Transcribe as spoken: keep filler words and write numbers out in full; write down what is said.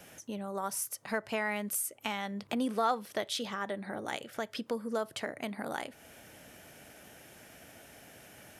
you know, lost her parents and any love that she had in her life, like people who loved her in her life.